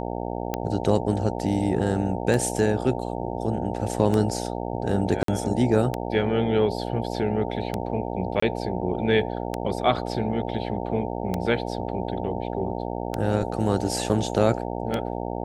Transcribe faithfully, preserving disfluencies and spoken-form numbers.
Also Dortmund hat die ähm, beste Rückrunden-Performance ähm, der ganzen Liga. Die haben irgendwie aus fünfzehn möglichen Punkten dreizehn geholt. Nee, aus achtzehn möglichen Punkten sechzehn Punkte, glaube ich, geholt. Ja, guck mal, das ist schon stark. Ja.